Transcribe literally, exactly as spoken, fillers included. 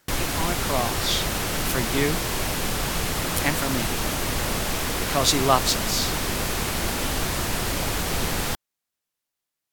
on a cross for you and for me, because he loves us.